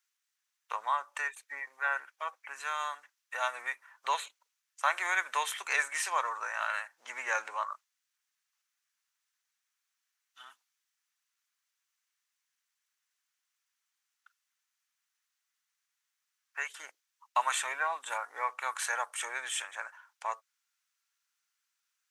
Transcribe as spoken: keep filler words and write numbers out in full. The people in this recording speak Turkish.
Domates, biber, patlıcan. Yani bir dost sanki böyle bir dostluk ezgisi var orada yani gibi geldi bana. Hı. Peki ama şöyle olacak. Yok yok Serap şöyle düşün. Yani